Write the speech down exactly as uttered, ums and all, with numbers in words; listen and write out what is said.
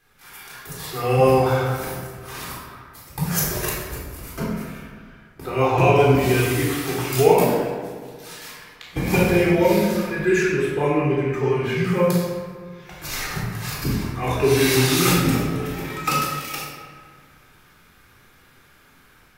So, da haben wir die Xbox One in der Day One Edition, das Bundle mit dem tollen FIFA. Achtung,